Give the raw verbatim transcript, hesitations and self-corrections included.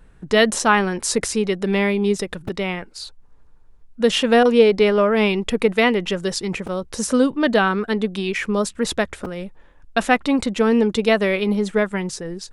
Dead silence succeeded the merry music of the dance. The Chevalier de Lorraine took advantage of this interval to salute Madame and de Guiche most respectfully, affecting to join them together in his reverences,